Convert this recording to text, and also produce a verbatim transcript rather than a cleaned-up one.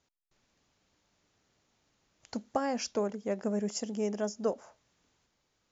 тупая что ли я говорю сергей дроздов